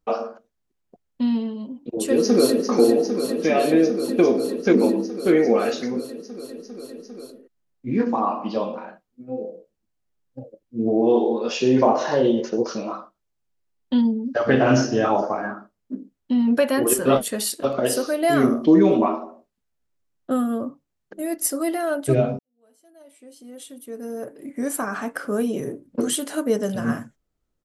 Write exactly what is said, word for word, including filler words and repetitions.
嗯，我觉得这确实是，个口，对啊，因为对我对我对于我来说，语法比较难，因为我我学语法太头疼了，嗯要背单词也好烦呀。嗯，背单词了，我觉得确实，还词汇量。是多用吧。嗯，因为词汇量就对啊，我现在学习是觉得语法还可以，不是特别的嗯，难。